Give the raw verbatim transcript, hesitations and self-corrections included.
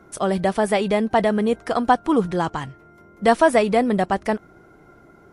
oleh Dafa Zaidan pada menit ke empat puluh delapan. Dafa Zaidan mendapatkan